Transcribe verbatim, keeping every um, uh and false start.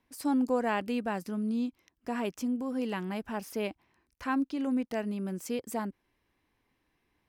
सनगढ़ा दैबाज्रुमनि गाहायथिं बोहैलांनाय फारसे थाम किल'मिटारनि मोनसे जान।